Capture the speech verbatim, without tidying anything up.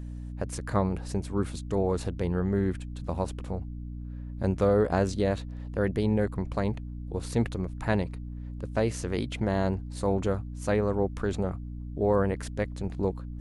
had succumbed since Rufus Dawes had been removed to the hospital, and though as yet there had been no complaint or symptom of panic, the face of each man, soldier, sailor or prisoner wore an expectant look